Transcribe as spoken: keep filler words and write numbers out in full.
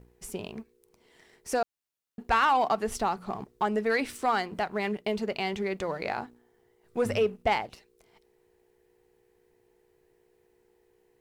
seeing. So the bow of the Stockholm, on the very front that ran into the Andrea Doria, was a bed.